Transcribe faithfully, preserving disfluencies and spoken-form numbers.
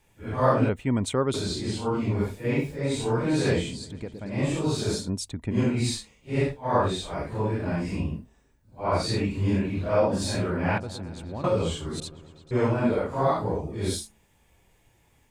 The Department of Human Services is working with faith-based organizations to get financial assistance to communities hit hardest by COVID nineteen. Quad City Community Development Center in Madison is one of those groups. Yolanda Crockrell is